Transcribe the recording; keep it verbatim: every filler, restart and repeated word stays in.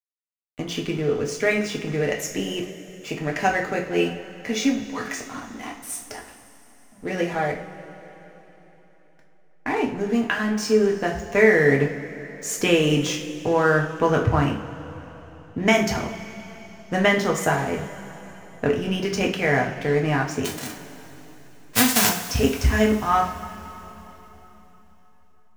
And she can do it with strength. She can do it at speed. She can recover quickly because she works on that stuff really hard. All right, moving on to the third stage or bullet point. Mental. The mental side that you need to take care of during the off season. First off, take time off